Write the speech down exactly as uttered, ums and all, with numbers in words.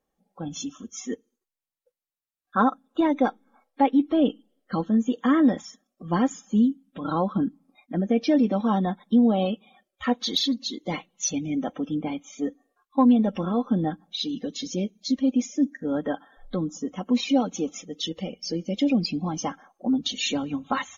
关系副词。好，第二个 Bei eBay kaufen Sie alles, was Sie brauchen。 那么在这里的话呢，因为它只是指代前面的不定代词，后面的 brauchen 呢是一个直接支配第四格的动词，它不需要介词的支配，所以在这种情况下我们只需要用 was。